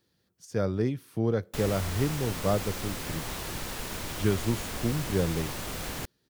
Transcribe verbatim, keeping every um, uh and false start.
se a lei for aquela renovada por Cristo. Jesus cumpre a lei.